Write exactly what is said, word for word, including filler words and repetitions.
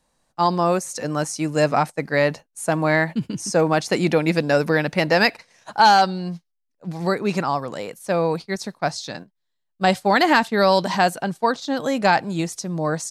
almost, unless you live off the grid somewhere so much that you don't even know that we're in a pandemic. Um, we're, we can all relate. So here's her question. My four and a half year old has unfortunately gotten used to more